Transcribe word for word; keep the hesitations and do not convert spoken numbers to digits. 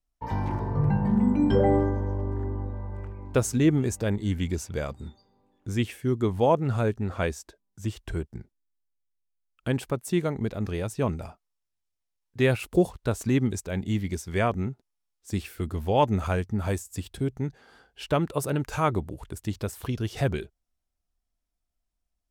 Das Leben ist ein ewiges Werden. Sich für geworden halten heißt sich töten. Ein Spaziergang mit Andreas Yonda. Der Spruch, das Leben ist ein ewiges Werden, sich für geworden halten heißt sich töten, stammt aus einem Tagebuch des Dichters Friedrich Hebbel.